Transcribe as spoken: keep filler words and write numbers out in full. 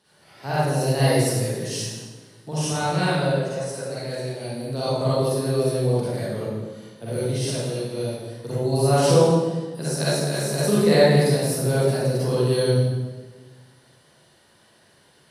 Hát ez egy nehéz kérdés. Most már nem kezdhetnek ezért, de akkor abban az időben voltak ebből, ebből kisebb drogózások. Ez, ez, ez, ez úgy kell elképzelni ezt a történetet, hogy